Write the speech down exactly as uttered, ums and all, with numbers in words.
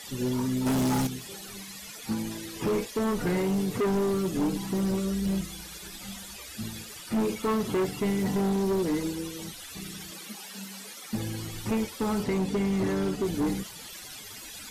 People praying for victory, people searching for rain, keep on thinking of the good,